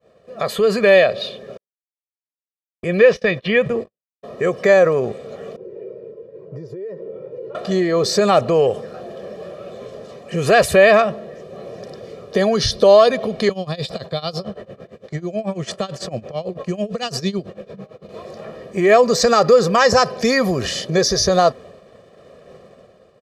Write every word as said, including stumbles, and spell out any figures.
as suas ideias. E nesse sentido, eu quero dizer que o senador José Serra tem um histórico que honra esta casa, que honra o Estado de São Paulo, que honra o Brasil. E é um dos senadores mais ativos nesse Senado.